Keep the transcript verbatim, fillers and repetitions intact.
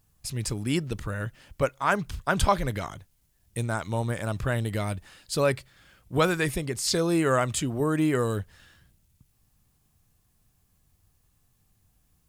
asked me to lead the prayer, but I'm I'm talking to God in that moment, and I'm praying to God. So like, whether they think it's silly or I'm too wordy or